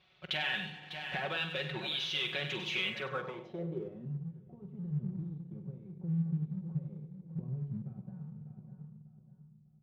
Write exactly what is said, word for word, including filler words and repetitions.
战，台湾本土意识跟主权就会被牵连，过去的努力也会功亏一篑。